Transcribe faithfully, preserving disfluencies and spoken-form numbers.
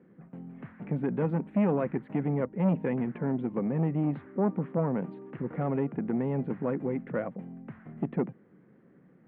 because it doesn't feel like it's giving up anything in terms of amenities or performance to accommodate the demands of lightweight travel. It took